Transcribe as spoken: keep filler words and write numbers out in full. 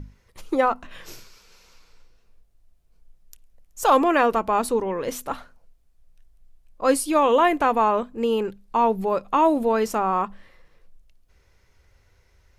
Ja se on monella tapaa surullista. Ois jollain tavalla niin auvo- auvoisaa